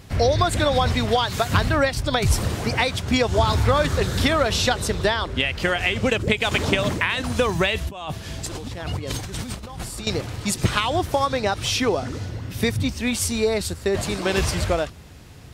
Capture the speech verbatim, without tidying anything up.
Almost going to one v one, but underestimates the H P of Wild Growth, and Kira shuts him down. Yeah, Kira able to pick up a kill and the red buff. Champion, because we've not seen it. He's power farming up, sure. fifty-three C S at thirteen minutes. He's got a